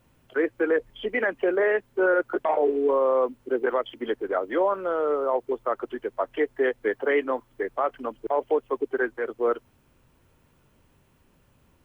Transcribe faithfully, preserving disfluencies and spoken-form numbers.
Restele și, bineînțeles, cât au uh, rezervat și bilete de avion, uh, au fost alcătuite pachete pe trei nopți, pe patru nopți, au fost făcute rezervări